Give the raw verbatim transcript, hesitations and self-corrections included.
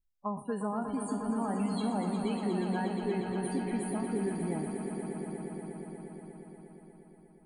en faisant implicitement allusion à l'idée que le mal peut être aussi puissant que le bien.